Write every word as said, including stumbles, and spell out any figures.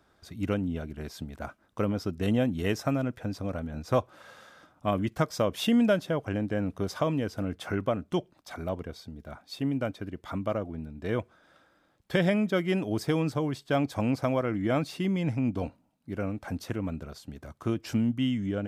그래서 이런 이야기를 했습니다. 그러면서 내년 예산안을 편성을 하면서 어, 위탁사업, 시민단체와 관련된 그 사업 예산을 절반을 뚝 잘라버렸습니다. 시민단체들이 반발하고 있는데요. 퇴행적인 오세훈 서울시장 정상화를 위한 시민행동이라는 단체를 만들었습니다. 그 준비위원회